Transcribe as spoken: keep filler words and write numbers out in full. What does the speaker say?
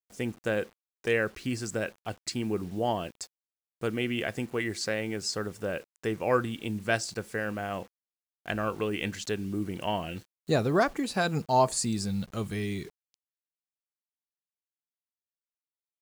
think that they are pieces that a team would want. But maybe I think what you're saying is sort of that they've already invested a fair amount and aren't really interested in moving on. Yeah, the Raptors had an off season of a